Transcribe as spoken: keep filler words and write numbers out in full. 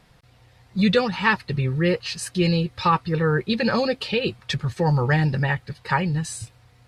You don't have to be rich, skinny, popular, even own a cape to perform a random act of kindness.